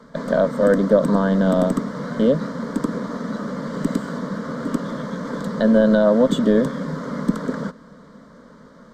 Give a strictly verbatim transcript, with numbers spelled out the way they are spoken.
I've already got mine uh, here. And then uh, what you do